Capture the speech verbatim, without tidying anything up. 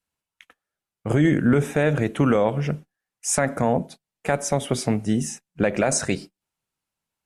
Rue Lefebvre et Toulorge, cinquante, quatre cent soixante-dix La Glacerie